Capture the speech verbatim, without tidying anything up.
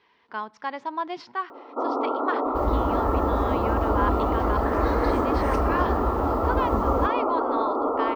がお疲れ様でした。そして今、金曜日の夜はいかがお過ごしでしょうか。くがつ最後のお帰